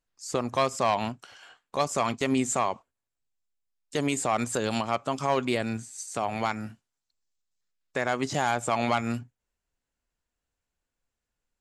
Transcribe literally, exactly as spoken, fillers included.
ส่วนกสองกสองจะมีสอบจะมีสอนเสริมครับต้องเข้าเรียนสองวันแต่ละวิชาสองวัน